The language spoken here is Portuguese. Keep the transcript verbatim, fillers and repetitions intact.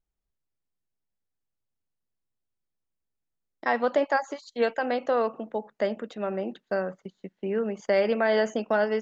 Ah, eu vou tentar assistir. Eu também tô com pouco tempo ultimamente pra assistir filme, série, mas assim, quando às vezes